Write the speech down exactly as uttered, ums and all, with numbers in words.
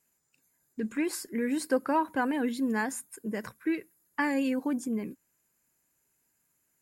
De plus, le juste au corps permet au gymnaste d'être plus aérodynamique.